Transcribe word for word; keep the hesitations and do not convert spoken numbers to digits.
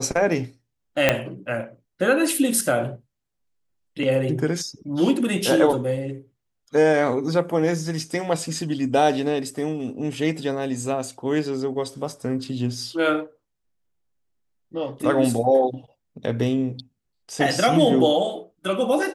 série? É, é. Tem na Netflix, cara. Frieren. Interessante. Muito É, bonitinho eu- também. é, os japoneses, eles têm uma sensibilidade, né? Eles têm um, um jeito de analisar as coisas, eu gosto bastante disso. É. Não, tem Dragon isso. Ball é bem É, Dragon sensível. Ball. Dragon Ball é